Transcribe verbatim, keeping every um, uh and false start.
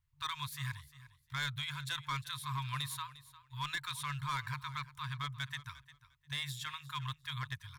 ସତର ମସିହାରେ ପ୍ରାୟ ଦୁଇ ହଜାର ପାଞ୍ଚଶହ ମଣିଷ ଓ ଅନେକ ଷଣ୍ଢ ଆଘାତପ୍ରାପ୍ତ ହେବା ବ୍ୟତୀତ ତେଇଶ ଜଣଙ୍କ ମୃତ୍ୟୁ ଘଟିଥିଲା।